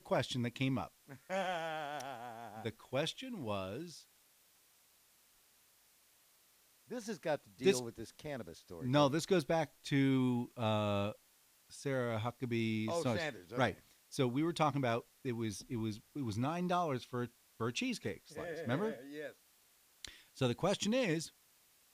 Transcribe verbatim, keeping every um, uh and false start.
question that came up. The question was... This has got to deal this, with this cannabis story. No, this goes back to uh, Sarah Huckabee. Oh, Sanders. Sanders okay. Right. So we were talking about it was it was it was nine dollars for for a cheesecake slice. Remember? Yes. So the question is,